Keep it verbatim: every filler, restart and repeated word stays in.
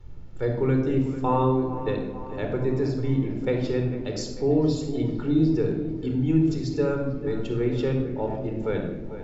Faculty found that hepatitis B infection exposed increased the immune system maturation of infants.